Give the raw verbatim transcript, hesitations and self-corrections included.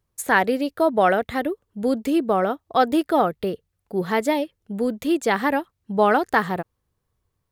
ଶାରୀରିକ ବଳଠାରୁ ବୁଦ୍ଧିବଳ ଅଧିକ ଅଟେ, କୁହାଯାଏ, ବୁଦ୍ଧି ଯାହାର, ବଳ ତାହାର ।